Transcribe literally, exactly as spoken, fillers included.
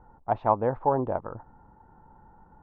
I shall therefore endeavour